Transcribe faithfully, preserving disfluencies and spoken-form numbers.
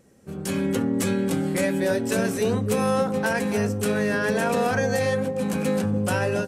Jefe ocho cinco, aquí estoy a la orden.